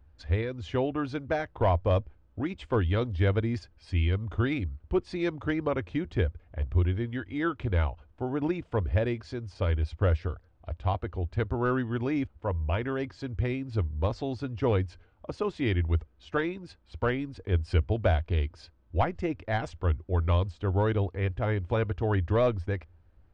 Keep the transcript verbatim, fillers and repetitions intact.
Hands, shoulders, and back crop up, reach for Youngevity's C M Cream. Put C M Cream on a Q-tip and put it in your ear canal for relief from headaches and sinus pressure. A topical temporary relief from minor aches and pains of muscles and joints associated with strains, sprains, and simple backaches. Why take aspirin or non-steroidal anti-inflammatory drugs that